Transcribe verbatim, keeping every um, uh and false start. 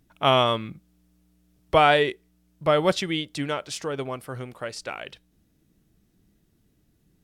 Um, by by what you eat, do not destroy the one for whom Christ died.